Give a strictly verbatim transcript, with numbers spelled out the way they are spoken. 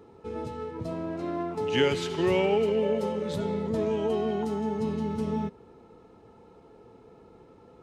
just grows and grows.